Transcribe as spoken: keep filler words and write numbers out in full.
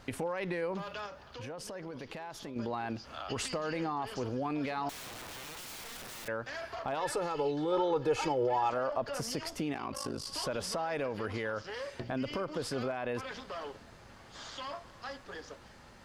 Before I do, just like with the casting blend, we're starting off with one gallon. I also have a little additional water, up to sixteen ounces, set aside over here, and the purpose of that is